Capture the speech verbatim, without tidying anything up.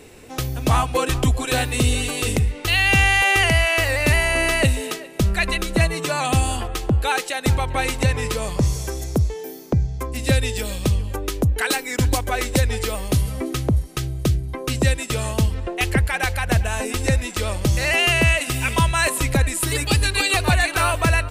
mambo litukuriani eh kachani jani jo kachani papa ijani jo ijani jo kalangiru papa ijani jo ijani jo eka kada kada da ijani jo eh mama sika di sili